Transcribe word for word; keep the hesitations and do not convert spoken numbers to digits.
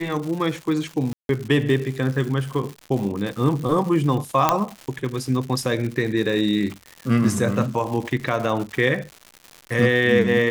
tem algumas coisas comuns. Bebê pequeno tem algumas coisas comuns, né? Am- ambos não falam, porque você não consegue entender aí, de certa Uhum. forma, o que cada um quer. Uhum. É,